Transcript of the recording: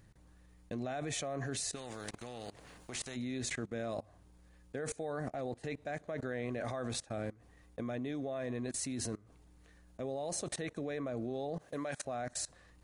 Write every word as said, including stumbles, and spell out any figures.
and lavish on her silver and gold, which they used for Baal. Therefore I will take back my grain at harvest time, and my new wine in its season. I will also take away my wool and my flax,